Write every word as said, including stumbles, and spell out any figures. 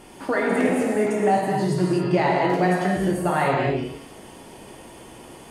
craziest mixed messages that we get in Western society.